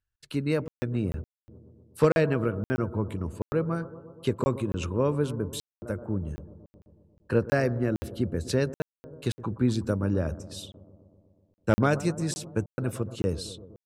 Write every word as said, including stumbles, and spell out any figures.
Σκηνή από ταινία. Φοράει νευραγμένο κόκκινο φόρεμα και κόκκινες γόβες με ψηλά τακούνια. Κρατάει μια λευκή πετσέτα και σκουπίζει τα μαλλιά της. Τα μάτια της πετάνε φωτιές.